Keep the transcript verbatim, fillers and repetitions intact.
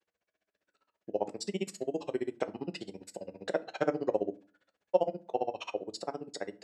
黃師傅去錦田鳳吉鄉路幫個後生仔